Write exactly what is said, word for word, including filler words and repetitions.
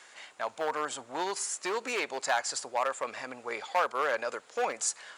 Now, boaters will still be able to access the water from Hemingway Harbor and other points,